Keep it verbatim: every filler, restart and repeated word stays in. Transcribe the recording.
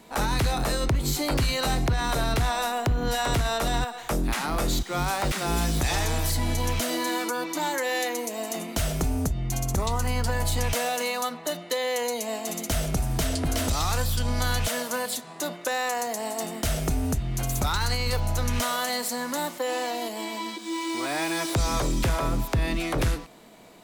I got a bitch singing like la la la la la la. How I strike like married to the green, I broke my ray. Corny but your girl, you want the day. Hardest with my dreams but you go bad. I finally got the money in my bed. When I popped off then you go